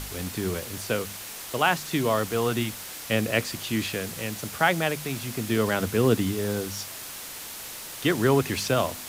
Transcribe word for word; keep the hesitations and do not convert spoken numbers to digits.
and do it. And so the last two are ability and execution. And some pragmatic things you can do around ability is get real with yourself.